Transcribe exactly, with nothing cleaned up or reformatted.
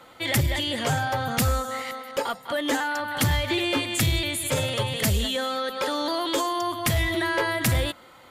रखी हो अपना फर्ज से कहियो तू मुँह करना